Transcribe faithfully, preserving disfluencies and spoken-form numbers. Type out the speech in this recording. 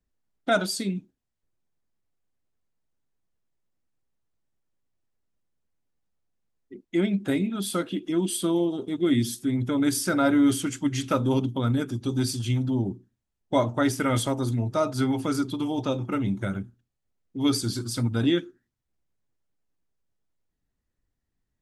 Cara, sim. Eu entendo, só que eu sou egoísta. Então, nesse cenário, eu sou tipo o ditador do planeta e tô decidindo qual- quais serão as rotas montadas. Eu vou fazer tudo voltado para mim, cara. E você, você você mudaria?